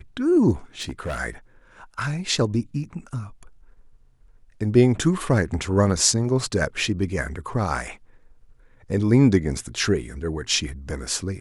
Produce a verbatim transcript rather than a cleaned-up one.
"Do," she cried. "I shall be eaten up." And being too frightened to run a single step, she began to cry, and leaned against the tree under which she had been asleep.